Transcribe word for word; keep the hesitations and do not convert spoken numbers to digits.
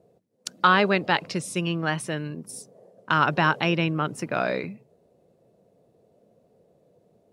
I went back to singing lessons uh, about eighteen months ago.